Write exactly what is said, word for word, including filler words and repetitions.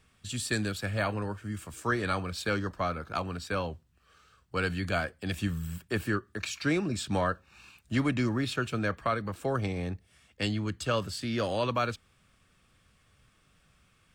You send them, say, hey, I want to work for you for free, and I want to sell your product. I want to sell whatever you got. And if you if you're extremely smart, you would do research on their product beforehand, and you would tell the C E O all about his